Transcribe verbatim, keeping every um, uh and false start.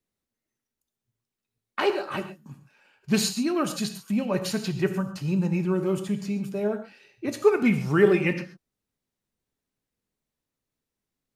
I, I, the Steelers just feel like such a different team than either of those two teams there. It's going to be really interesting.